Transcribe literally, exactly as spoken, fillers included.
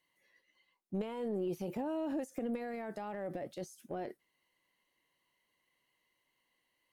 men, you think, oh, who's going to marry our daughter? But just what